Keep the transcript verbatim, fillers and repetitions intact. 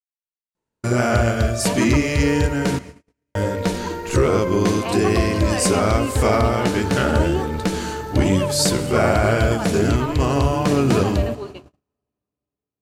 Lesbian and troubled days are far behind. We've survived them all alone.